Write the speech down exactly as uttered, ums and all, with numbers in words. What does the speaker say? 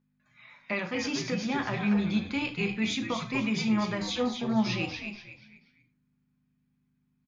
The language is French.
Elle résiste bien à l'humidité et peut supporter des inondations prolongées.